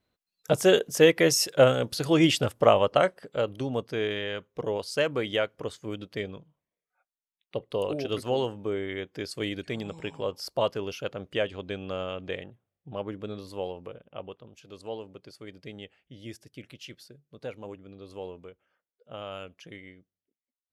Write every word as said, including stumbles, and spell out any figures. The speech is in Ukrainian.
А це це якась, е, психологічна вправа, так? Е, думати про себе як про свою дитину. Тобто, чи О, дозволив прикольно. би ти своїй дитині, наприклад, спати лише там п'ять годин на день? Мабуть би не дозволив би. Або там, чи дозволив би ти своїй дитині їсти тільки чіпси? Ну теж, мабуть би не дозволив би. А, чи